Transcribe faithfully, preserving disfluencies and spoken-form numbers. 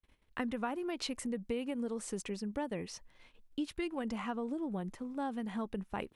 I'm dividing my chicks into big and little sisters and brothers, each big one to have a little one to love and help and fight